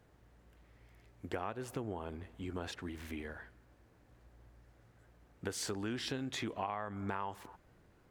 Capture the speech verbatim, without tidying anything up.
God is the one you must revere. The solution to our mouth